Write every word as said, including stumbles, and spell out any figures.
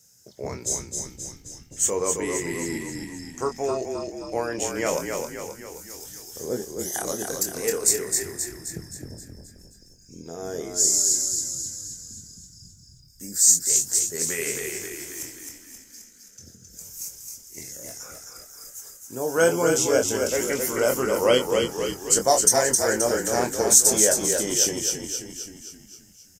ones. So there'll be purple, orange, and yellow. Look at, look at, look at the tomatoes here. Nice. Beef steaks, baby. Yeah. No red ones yet. They're taking forever to ripe. It's about time for another compost tea application.